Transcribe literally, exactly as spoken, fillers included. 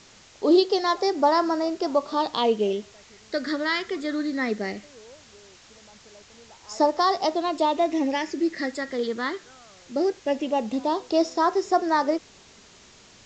वही के नाते बड़ा मनइन के बुखार आई गई तो घबराए के जरूरी नहीं बा। सरकार इतना ज्यादा धनराशि भी खर्चा कैले बा, बहुत प्रतिबद्धता के साथ सब नागरिक